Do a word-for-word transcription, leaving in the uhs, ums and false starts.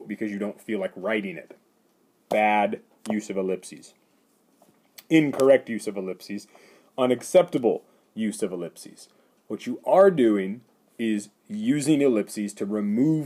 because you don't feel like writing it. Bad use of ellipses. Incorrect use of ellipses. Unacceptable use of ellipses. What you are doing is using ellipses to remove